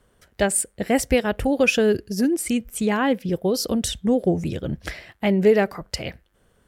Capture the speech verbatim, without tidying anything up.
das respiratorische Syncytialvirus und Noroviren. Ein wilder Cocktail.